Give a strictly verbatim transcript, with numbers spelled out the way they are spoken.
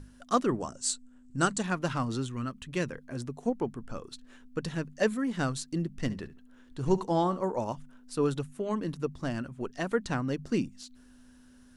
Other was, not to have the houses run up together, as the corporal proposed, but to have every house independent, to hook on or off, so as to form into the plan of whatever town they pleased.